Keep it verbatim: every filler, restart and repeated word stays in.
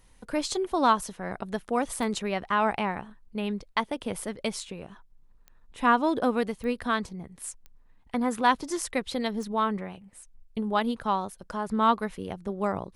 a Christian philosopher of the fourth century of our era named Ethicus of Istria, traveled over the three continents and has left a description of his wanderings in what he calls a cosmography of the world.